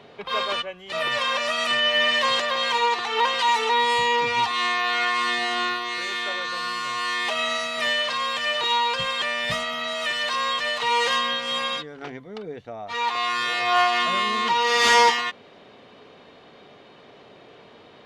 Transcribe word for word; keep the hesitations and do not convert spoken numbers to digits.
Janine. Io non è più questa.